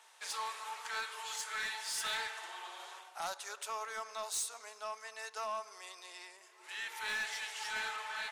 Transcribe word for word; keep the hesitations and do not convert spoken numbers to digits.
nunc et usque in saeculum. Adiutorium nostrum in nomine Domini. Qui feci celum et